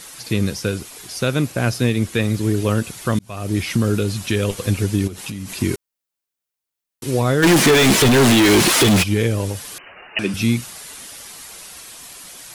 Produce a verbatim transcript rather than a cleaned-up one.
that says, seven fascinating things we learned from Bobby Shmurda's jail interview with G Q. Why are you getting interviewed in jail at G